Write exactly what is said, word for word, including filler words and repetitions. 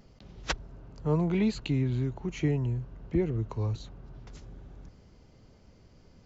английский язык учение первый класс